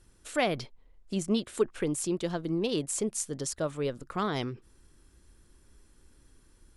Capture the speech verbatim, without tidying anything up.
Fred. These neat footprints seem to have been made since the discovery of the crime.